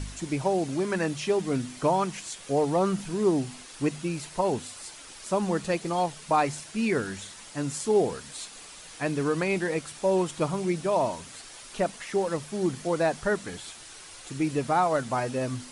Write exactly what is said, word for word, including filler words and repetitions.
to behold women and children gaunched or run through with these posts. Some were taken off by spears and swords, and the remainder exposed to hungry dogs, kept short of food for that purpose, to be devoured by them